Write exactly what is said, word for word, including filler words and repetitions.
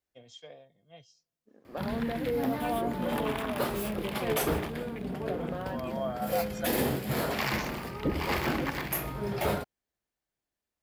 مش فاهم ماشي. ما هو النبي هو على حسب